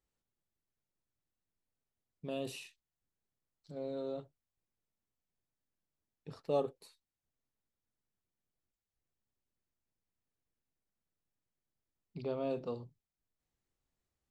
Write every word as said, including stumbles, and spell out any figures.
ماشي. آه اخترت. جماد اه.